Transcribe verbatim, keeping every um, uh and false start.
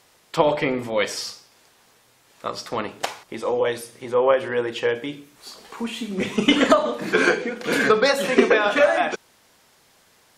talking voice. That's twenty. He's always he's always really chirpy. Stop pushing me. The best thing about Ash.